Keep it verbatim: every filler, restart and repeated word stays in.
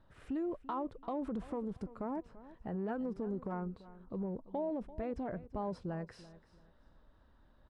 flew out over the front of the cart and landed on the ground, among all of Peter and Paul's legs.